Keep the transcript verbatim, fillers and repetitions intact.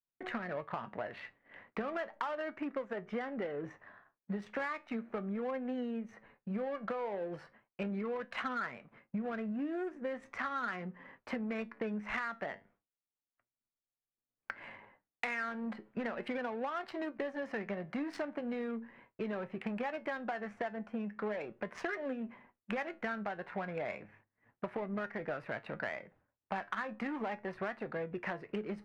you're trying to accomplish. Don't let other people's agendas distract you from your needs, your goals, and your time. You want to use this time to make things happen. And, you know, if you're going to launch a new business or you're going to do something new, you know, if you can get it done by the seventeenth, great. But certainly get it done by the twenty-eighth before Mercury goes retrograde. But I do like this retrograde because it is